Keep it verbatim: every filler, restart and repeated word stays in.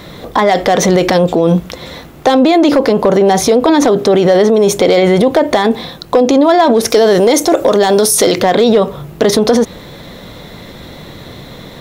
a la cárcel de Cancún. También dijo que en coordinación con las autoridades ministeriales de Yucatán, continúa la búsqueda de Néstor Orlando Cel Carrillo, presunto asesino.